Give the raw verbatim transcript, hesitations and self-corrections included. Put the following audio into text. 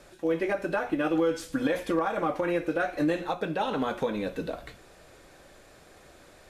Pointing at the duck. In other words, left to right, am I pointing at the duck? And then up and down, am I pointing at the duck?